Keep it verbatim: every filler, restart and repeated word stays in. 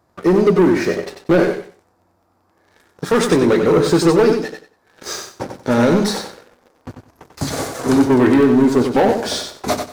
in the brew shed. Now, the first thing you might notice is the light. And we'll move over here and move this box.